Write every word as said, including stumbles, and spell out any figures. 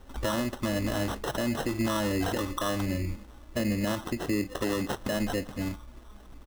Darkman has extensive knowledge of gunmen and an aptitude towards dentistry.